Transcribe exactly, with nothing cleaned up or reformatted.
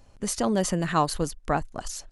The stillness in the house was breathless.